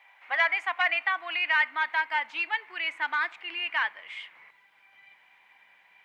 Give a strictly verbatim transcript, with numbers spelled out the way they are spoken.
बता दें, सपा नेता बोले राजमाता का जीवन पूरे समाज के लिए एक आदर्श।